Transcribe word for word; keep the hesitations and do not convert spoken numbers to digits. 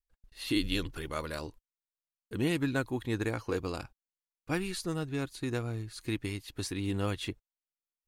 седин прибавлял. Мебель на кухне дряхлая была. Повисну на дверце и давай скрипеть посреди ночи.